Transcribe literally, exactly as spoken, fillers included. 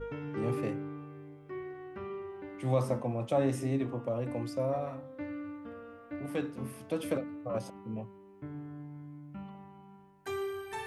Bien fait. Tu vois ça comment? Tu as essayé de préparer comme ça? Vous faites, toi, tu fais la préparation comment?